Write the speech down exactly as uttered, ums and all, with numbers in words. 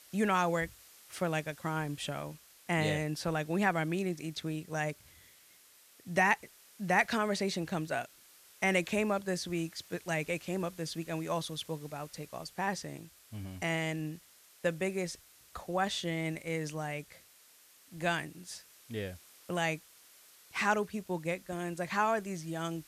you know, I work for like a crime show. And yeah. so like when we have our meetings each week, like that, that conversation comes up. And it came up this week, but like it came up this week and we also spoke about Takeoff's passing. Mm-hmm. And the biggest question is like guns. Yeah. Like, how do people get guns? Like, how are these young